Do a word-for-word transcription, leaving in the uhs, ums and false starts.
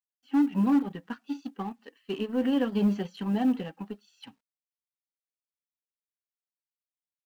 du nombre de participantes fait évoluer l'organisation même de la compétition.